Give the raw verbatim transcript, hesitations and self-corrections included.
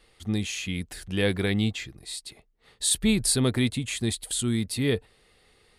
Щит для ограниченности. Спит самокритичность в суете